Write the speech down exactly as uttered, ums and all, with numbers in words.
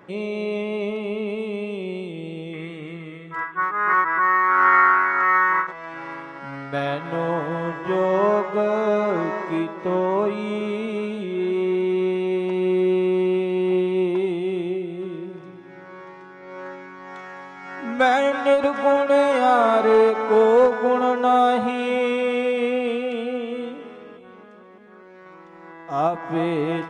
मैनो जोग की तोई मैं निर्गुण यारे को गुण नाही आपे